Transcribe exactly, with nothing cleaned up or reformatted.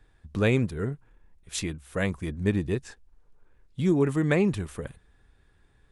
blamed her, if she had frankly admitted it, you would have remained her friend.